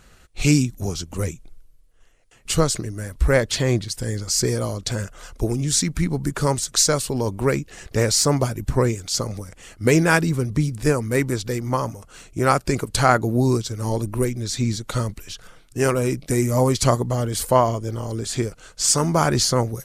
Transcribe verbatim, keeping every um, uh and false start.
He was great. Trust me, man, prayer changes things. I say it all the time. But when you see people become successful or great, there's somebody praying somewhere. May not even be them. Maybe it's their mama. You know, I think of Tiger Woods and all the greatness he's accomplished. You know, they, they always talk about his father and all this here. Somebody somewhere